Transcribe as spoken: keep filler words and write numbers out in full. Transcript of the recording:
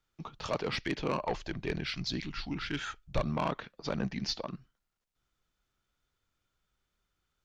trat er später auf dem dänischen Segelschulschiff "Danmark" seinen Dienst an.